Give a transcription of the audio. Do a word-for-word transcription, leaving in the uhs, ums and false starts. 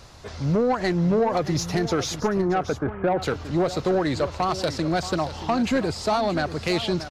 More and more of these tents are springing up at this shelter. U S authorities are processing less than one hundred asylum applications